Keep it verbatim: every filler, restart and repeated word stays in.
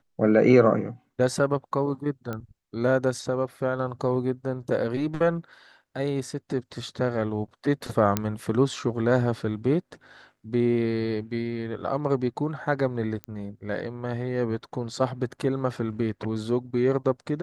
ولا ايه رأيك؟ ده سبب قوي جدا. لا، ده السبب فعلا قوي جدا تقريبا. اي ست بتشتغل وبتدفع من فلوس شغلها في البيت، بي بي الامر بيكون حاجة من الاتنين: لا اما هي بتكون صاحبة كلمة في البيت والزوج بيرضى بكده،